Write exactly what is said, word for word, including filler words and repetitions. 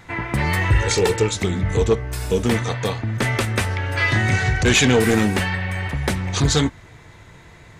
에서 얻을 수도 얻었, 얻은 것 같다. 대신에 우리는 항상